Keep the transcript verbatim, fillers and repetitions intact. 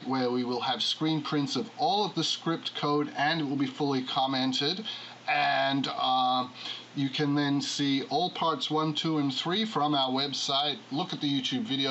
where we will have screen prints of all of the script code, and it will be fully commented. And uh, you can then see all parts one, two, and three from our website. Look at the YouTube video.